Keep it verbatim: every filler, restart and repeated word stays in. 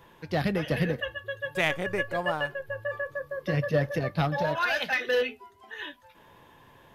แจกให้เด็กแจกให้เด็กแจกให้เด็กก็มาแจกแจกแจกทำแจกแตกเลย